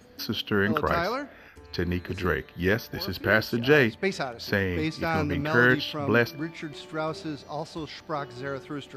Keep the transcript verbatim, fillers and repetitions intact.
Sister in Hello, Christ, Tyler? Tanika Drake. Yes, this is Pastor Jay saying you're going to be encouraged, blessed. Richard Strauss's also Sprach Zarathustra.